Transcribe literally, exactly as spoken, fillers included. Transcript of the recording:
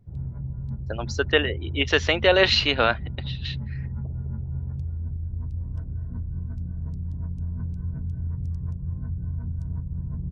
Você não precisa ter... E você sente alergia, eu acho.